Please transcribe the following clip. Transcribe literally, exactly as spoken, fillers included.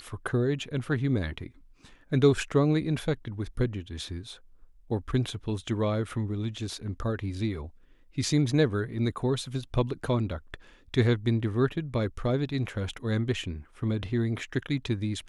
for courage and for humanity, and though strongly infected with prejudices, or principles derived from religious and party zeal, he seems never, in the course of his public conduct, to have been diverted by private interest or ambition from adhering strictly to these